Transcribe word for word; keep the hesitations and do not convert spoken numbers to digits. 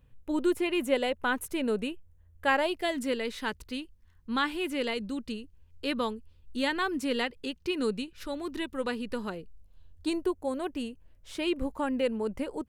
পুদুচেরি জেলায় পাঁচটি নদী, কারাইকাল জেলায় সাতটি, মাহে জেলায় দুটি এবং ইয়ানাম জেলার একটি নদী সমুদ্রে প্রবাহিত হয়, কিন্তু কোনোটিই সেই ভূখণ্ডের মধ্যে উৎপত্তি হয়নি।